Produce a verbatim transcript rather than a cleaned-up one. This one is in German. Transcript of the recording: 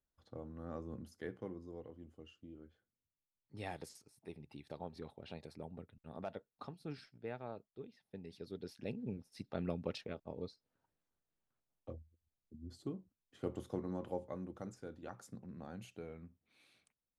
haben, ne? Also im Skateboard wird sowas auf jeden Fall schwierig. Ja, das ist definitiv. Darum haben sie auch wahrscheinlich das Longboard genommen. Aber da kommst du schwerer durch, finde ich. Also das Lenken sieht beim Longboard schwerer aus. Äh, Findest du? Ich glaube, das kommt immer drauf an. Du kannst ja die Achsen unten einstellen.